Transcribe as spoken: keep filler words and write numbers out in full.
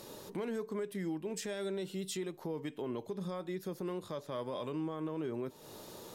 Türkmen hökümeti ýurdun çägine hiç ýyly Covid on dokuz hadisasynyň hasaby alynmandygyny öňe